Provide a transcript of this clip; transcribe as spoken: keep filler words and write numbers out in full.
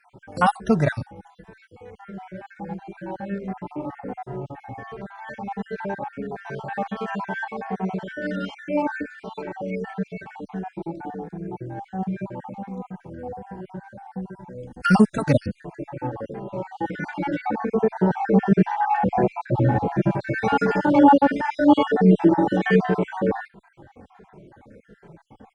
quatro gramas. Quatro gramas.